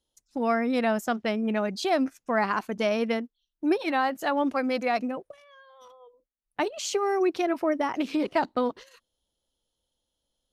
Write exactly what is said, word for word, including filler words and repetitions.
for, you know, something, you know, a gym for a half a day, then me, you know, it's at one point maybe I can go, well, are you sure we can't afford that? You know,